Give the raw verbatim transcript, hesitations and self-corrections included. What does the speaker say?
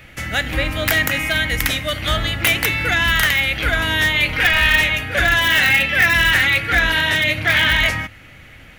Unfaithful and dishonest, he will only make you cry, cry, cry, cry, cry, cry, cry.